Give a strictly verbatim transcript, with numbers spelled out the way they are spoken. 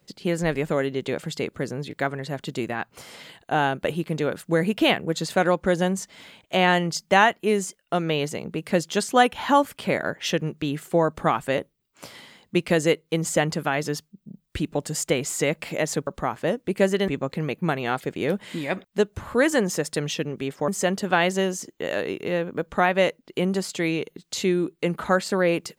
He doesn't have the authority to do it for state prisons. Your governors have to do that. Uh, but he can do it where he can, which is federal prisons. And that is amazing because just like healthcare shouldn't be for profit because it incentivizes people to stay sick as a profit because it people can make money off of you. Yep. The prison system shouldn't be for incentivizes uh, a private industry to incarcerate